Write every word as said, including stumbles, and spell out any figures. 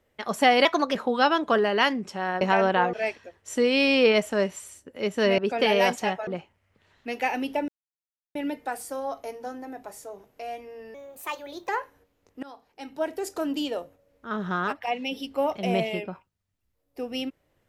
O sea, era como que jugaban con la lancha, es Tal, adorable. correcto. Sí, eso es, eso es, Me, con la viste, o lancha. sea, Con, le- me, enca- a mí también me pasó. ¿En dónde me pasó? En Sayulita. No, en Puerto Escondido. Ajá, Acá en México en eh, México. tuvimos